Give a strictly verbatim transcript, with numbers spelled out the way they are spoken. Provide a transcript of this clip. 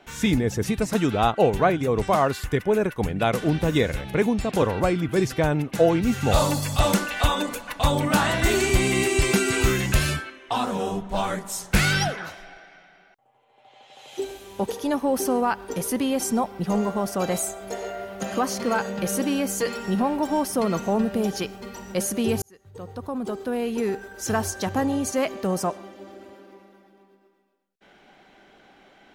Si necesitas ayuda, O'Reilly Auto Parts te puede recomendar un taller. Pregunta por O'Reilly Veriscan hoy mismo. Oh, oh, oh, O'Reilly Auto Parts。お聞きの放送は エスビーエス の日本語放送です。詳しくは エスビーエス 日本語放送のホームページ エスビーエスドットコムドットエーユー スラスジャパニーズへどうぞ。